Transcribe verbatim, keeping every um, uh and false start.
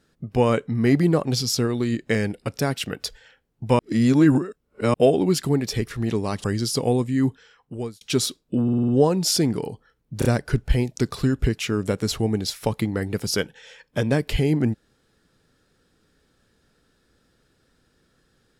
but maybe not necessarily an attachment. But really, uh, all it was going to take for me to lack phrases to all of you was just one single that could paint the clear picture that this woman is fucking magnificent. And that came in